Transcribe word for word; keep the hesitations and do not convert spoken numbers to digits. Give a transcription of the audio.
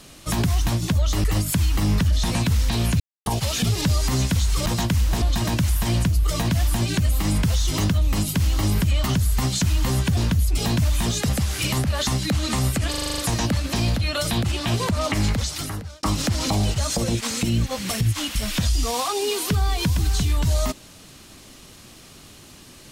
Но он не знает ничего.